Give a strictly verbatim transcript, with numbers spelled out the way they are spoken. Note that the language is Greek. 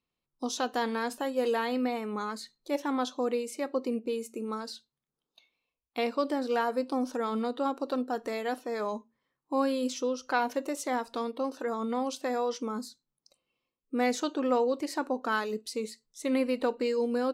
Ο Σατανάς θα γελάει με εμάς και θα μας χωρίσει από την πίστη μας. Έχοντας λάβει τον θρόνο του από τον Πατέρα Θεό, ο Ιησούς κάθεται σε αυτόν τον θρόνο ως Θεός μας. Μέσω του λόγου της Αποκάλυψης συνειδητοποιούμε ότι